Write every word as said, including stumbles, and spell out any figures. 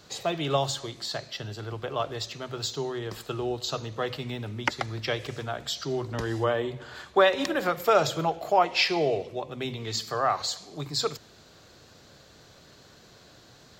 Maybe last week's section is a little bit like this. Do you remember the story of the Lord suddenly breaking in and meeting with Jacob in that extraordinary way? Where even if at first we're not quite sure what the meaning is for us, we can sort of